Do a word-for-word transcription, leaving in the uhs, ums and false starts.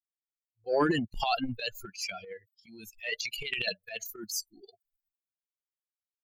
Born in Potton, Bedfordshire, he was educated at Bedford School.